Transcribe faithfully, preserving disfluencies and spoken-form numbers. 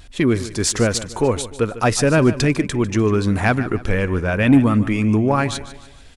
She was distressed, of course, but I said I would take it to a jeweler's and have it repaired without anyone being the wiser.